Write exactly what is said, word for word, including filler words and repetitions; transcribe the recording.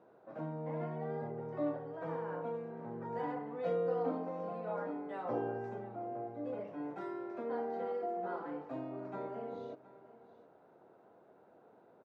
And a laugh that wrinkles your nose. It touches my foolish